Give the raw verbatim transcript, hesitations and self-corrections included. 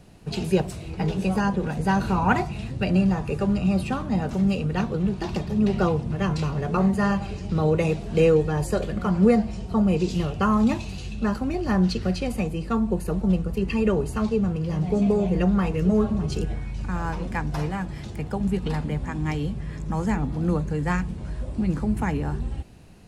Chị Diệp là những cái da thuộc loại da khó đấy. Vậy nên là cái công nghệ Hair Strop này là công nghệ mà đáp ứng được tất cả các nhu cầu. Nó đảm bảo là bong da màu đẹp, đều và sợi vẫn còn nguyên, không hề bị nở to nhé. Và không biết là chị có chia sẻ gì không? Cuộc sống của mình có gì thay đổi sau khi mà mình làm combo về lông mày với môi không hả chị? À, mình cảm thấy là cái công việc làm đẹp hàng ngày ấy, nó giảm một nửa thời gian. Mình không phải